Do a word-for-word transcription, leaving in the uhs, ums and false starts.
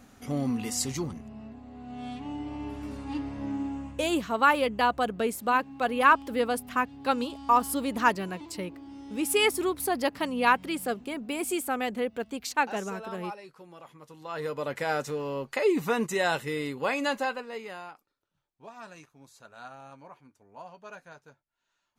Home ललसजून। एहि हवाई अड्डा पर बैसबाक पर्याप्त व्यवस्थाक कमी असुविधाजनक छैक, विशेष रूपसँ जखन यात्री सबकेँ बेसी समय धरि प्रतीक्षा करबाक रहैत।